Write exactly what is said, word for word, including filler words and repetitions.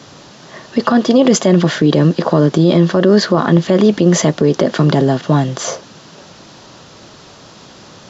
We continue to stand for freedom, equality, and for those who are unfairly being separated from their loved ones.